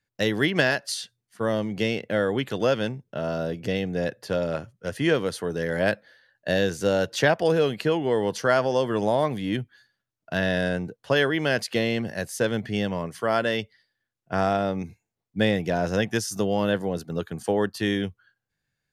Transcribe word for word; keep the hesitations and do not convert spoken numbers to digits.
a rematch from game or week eleven, uh, game that uh, a few of us were there at, as uh, Chapel Hill and Kilgore will travel over to Longview and play a rematch game at seven p.m. on Friday. Um, man, guys, I think this is the one everyone's been looking forward to.